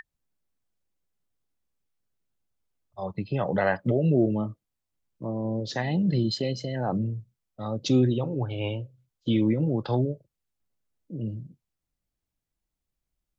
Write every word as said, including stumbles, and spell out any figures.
Ờ, thì khí hậu Đà Lạt bốn mùa mà. Ờ, sáng thì se se lạnh, ờ, trưa thì giống mùa hè, chiều giống mùa thu. Ừ.